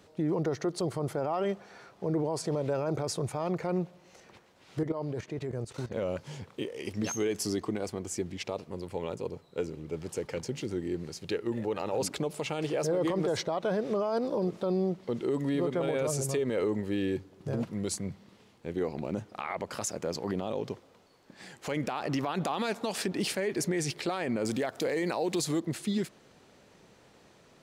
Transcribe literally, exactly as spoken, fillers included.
die Unterstützung von Ferrari und du brauchst jemanden, der reinpasst und fahren kann. Wir glauben, der steht hier ganz gut. Ja, ich, mich ja. würde jetzt zur Sekunde erstmal interessieren, wie startet man so ein Formel eins Auto? Also da wird es ja keinen Zündschlüssel geben. Es wird ja irgendwo einen An-Aus-Knopf wahrscheinlich erstmal ja, da geben. Da kommt der Starter hinten rein und dann Und irgendwie wird, wird man ja das System gemacht. ja irgendwie ja. booten müssen. Ja, wie auch immer, ne? Aber krass, Alter, das Originalauto. Vor allem, da, die waren damals noch, finde ich, verhältnismäßig klein. Also die aktuellen Autos wirken viel